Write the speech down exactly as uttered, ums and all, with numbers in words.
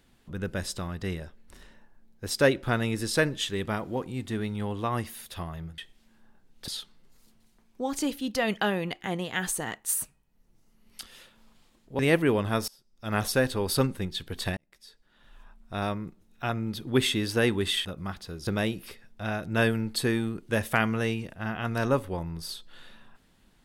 with the best idea. Estate planning is essentially about what you do in your lifetime. What if you don't own any assets? Well, everyone has an asset or something to protect, um, and wishes they wish that matters to make uh, known to their family uh, and their loved ones.